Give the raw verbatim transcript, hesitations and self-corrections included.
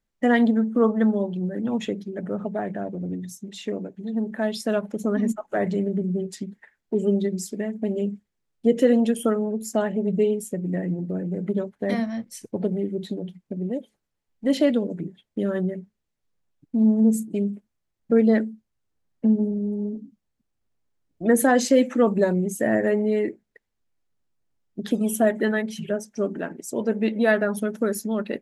Herhangi bir problem olduğunda hani o şekilde böyle haberdar olabilirsin. Bir şey olabilir. Hani karşı tarafta sana Hı. hesap vereceğini bildiği için uzunca bir süre hani yeterince sorumluluk sahibi değilse bile hani böyle bir noktaya Evet. o da bir rutin oturtabilir. Bir de şey de olabilir. Yani hmm, nasıl diyeyim? Böyle hmm, mesela şey problemliyse eğer hani kediyi sahiplenen kişi biraz problemliyse o da bir, bir yerden sonra parasını ortaya